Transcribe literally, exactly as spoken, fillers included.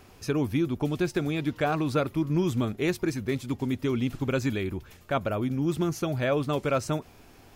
ser ouvido como testemunha de Carlos Arthur Nussmann, ex-presidente do Comitê Olímpico Brasileiro. Cabral e Nussmann são réus na Operação